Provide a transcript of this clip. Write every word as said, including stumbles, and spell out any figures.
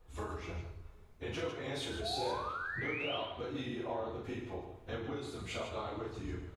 version. And Job answered and said, No doubt, but ye are the people, and wisdom shall die with you.